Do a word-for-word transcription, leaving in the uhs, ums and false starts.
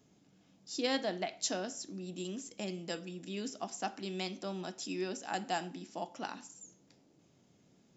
Here the lectures readings and the reviews of supplemental materials are done before class